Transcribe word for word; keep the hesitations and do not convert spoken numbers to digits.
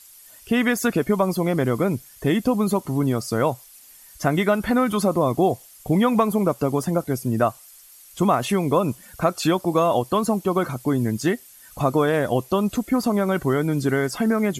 케이비에스 개표 방송의 매력은 데이터 분석 부분이었어요. 장기간 패널 조사도 하고 공영방송답다고 생각됐습니다. 좀 아쉬운 건 각 지역구가 어떤 성격을 갖고 있는지, 과거에 어떤 투표 성향을 보였는지를 설명해 주